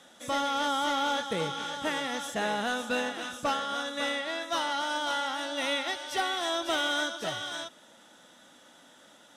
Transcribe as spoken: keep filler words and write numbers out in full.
पाते हैं सब पाने वाले चमक